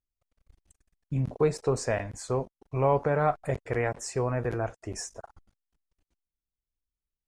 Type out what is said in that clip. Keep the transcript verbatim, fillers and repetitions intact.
In questo senso, l'opera è creazione dell'artista.